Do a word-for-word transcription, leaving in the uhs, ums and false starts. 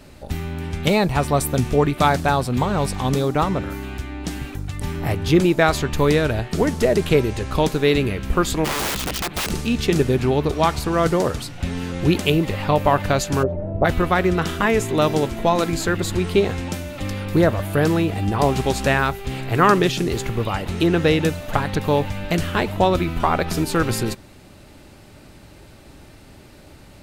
and has less than forty-five thousand miles on the odometer. At Jimmy Vasser Toyota, we're dedicated to cultivating a personal relationship with each individual that walks through our doors. We aim to help our customers by providing the highest level of quality service we can. We have a friendly and knowledgeable staff, and our mission is to provide innovative, practical, and high-quality products and services